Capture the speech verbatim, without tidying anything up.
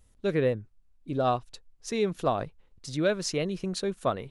Look at him. He laughed. See him fly. Did you ever see anything so funny?